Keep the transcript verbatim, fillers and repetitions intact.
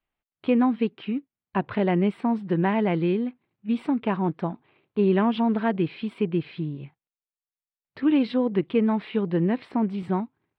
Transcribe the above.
Kénan vécut, après la naissance de Mahalaleel, huit cent quarante ans, et il engendra des fils et des filles. Tous les jours de Kénan furent de neuf cent dix ans,